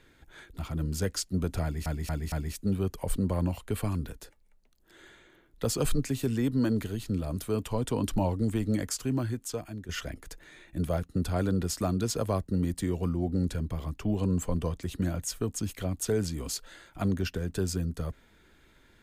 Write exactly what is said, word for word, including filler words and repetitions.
Nach einem sechsten Beteiligten wird offenbar noch gefahndet. Das öffentliche Leben in Griechenland wird heute und morgen wegen extremer Hitze eingeschränkt. In weiten Teilen des Landes erwarten Meteorologen Temperaturen von deutlich mehr als vierzig Grad Celsius. Angestellte sind da